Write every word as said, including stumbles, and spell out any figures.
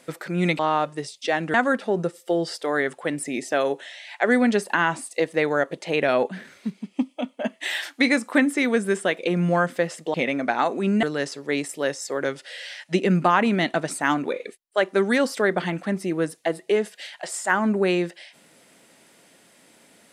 of communication, this gender, never told the full story of Quincy. So everyone just asked if they were a potato because Quincy was this like amorphous blogging about. We nerveless, raceless, sort of the embodiment of a sound wave. Like the real story behind Quincy was as if a sound wave